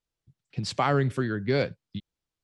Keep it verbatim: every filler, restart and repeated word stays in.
conspiring for your good.